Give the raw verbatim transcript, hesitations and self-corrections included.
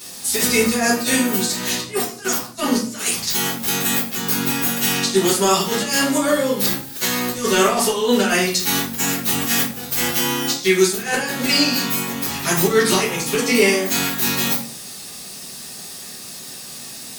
Fifty tattoos, you were not on sight. She was my whole damn world till that awful night. She was mad at me, and words lightning split the air.